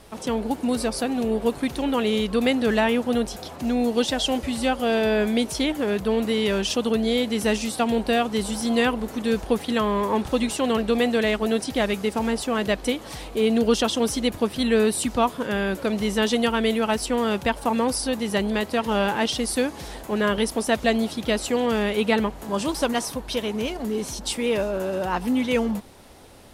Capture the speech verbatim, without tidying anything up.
En groupe Motherson, nous recrutons dans les domaines de l'aéronautique. Nous recherchons plusieurs euh, métiers, euh, dont des euh, chaudronniers, des ajusteurs-monteurs, des usineurs, beaucoup de profils en, en production dans le domaine de l'aéronautique avec des formations adaptées. Et nous recherchons aussi des profils euh, support, euh, comme des ingénieurs amélioration euh, performance, des animateurs euh, H S E. On a un responsable planification euh, également. Bonjour, nous sommes l'Asfo Pyrénées. On est situé euh, à avenue Léon.